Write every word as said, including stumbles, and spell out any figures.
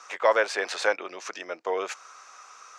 Det kan godt være, at det ser interessant ud nu, fordi man både